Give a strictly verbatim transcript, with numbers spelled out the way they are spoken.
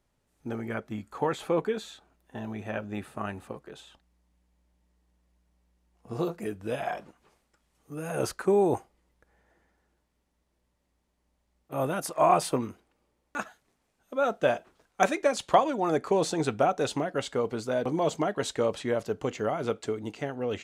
Then we got the coarse focus, and we have the fine focus. Look at that. That's cool. Oh, that's awesome. How about that? I think that's probably one of the coolest things about this microscope is that with most microscopes, you have to put your eyes up to it and you can't really